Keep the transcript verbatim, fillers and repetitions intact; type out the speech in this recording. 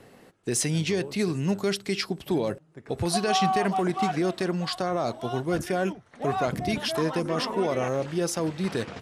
Dhe se një gjë e tillë nuk është keq kuptuar. Opozita është një term politik dhe jo term ushtarak, por kur bëhet fjalë për praktik, Shtetet e Bashkuara, Arabia Saudite